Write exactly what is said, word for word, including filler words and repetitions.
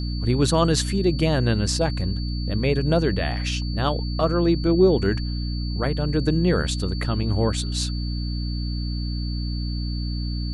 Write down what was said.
But he was on his feet again in a second and made another dash, now utterly bewildered, right under the nearest of the coming horses.